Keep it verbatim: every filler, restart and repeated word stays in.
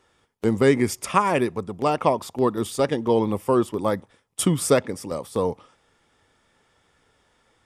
Then Vegas tied it, but the Blackhawks scored their second goal in the first with like two seconds left. So